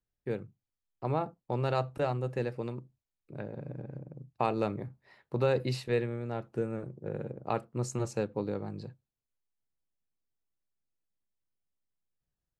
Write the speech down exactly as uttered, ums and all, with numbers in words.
Diyorum. Ama onlar attığı anda telefonum eee, parlamıyor. Bu da iş verimimin arttığını, eee, artmasına sebep oluyor bence.